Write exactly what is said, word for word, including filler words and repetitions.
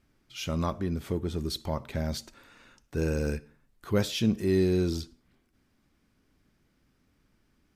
shall not be in the focus of this podcast. The question is,